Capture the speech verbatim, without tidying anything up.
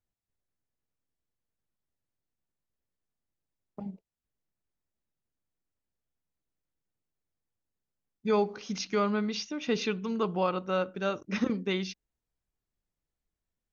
Yok, hiç görmemiştim. Şaşırdım da bu arada biraz değişik.